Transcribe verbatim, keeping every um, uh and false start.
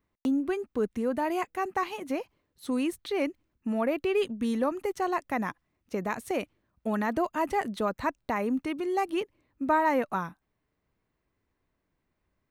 ᱤᱧ ᱵᱟᱹᱧ ᱯᱟᱹᱛᱭᱟᱹᱣ ᱫᱟᱲᱮᱭᱟᱜ ᱠᱟᱱ ᱛᱟᱦᱮᱸᱜ ᱡᱮ ᱥᱩᱭᱤᱥ ᱴᱨᱮᱱ ᱢᱚᱬᱮ ᱴᱤᱲᱤᱡ ᱵᱤᱞᱚᱢ ᱛᱮ ᱪᱟᱞᱟᱜ ᱠᱟᱱᱟ ᱪᱮᱫᱟᱜ ᱥᱮ ᱚᱱᱟ ᱫᱚ ᱟᱡᱟᱜ ᱡᱚᱛᱷᱟᱛ ᱴᱟᱭᱤᱢ ᱴᱮᱵᱤᱞ ᱞᱟᱹᱜᱤᱫ ᱵᱟᱰᱟᱭᱚᱜᱼᱟ ᱾